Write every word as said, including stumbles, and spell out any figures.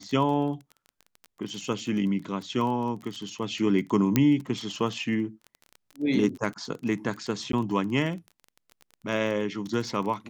que ce soit sur l'immigration, que ce soit sur l'économie, que ce soit sur oui. les, taxa- les taxations douanières. Ben, je voudrais savoir